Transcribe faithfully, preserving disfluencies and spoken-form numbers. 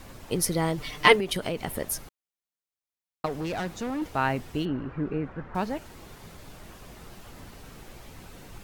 in Sudan and mutual aid efforts. We are joined by B, who is the project